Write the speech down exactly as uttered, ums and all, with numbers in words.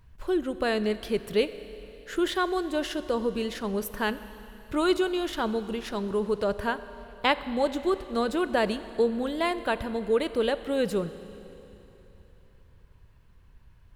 ফল রূপায়ণের ক্ষেত্রে সুসামঞ্জস্য তহবিল সংস্থান, প্রয়োজনীয় সামগ্রী সংগ্রহ তথা এক মজবুত নজরদারি ও মূল্যায়ন কাঠামো গড়ে তোলা প্রয়োজন।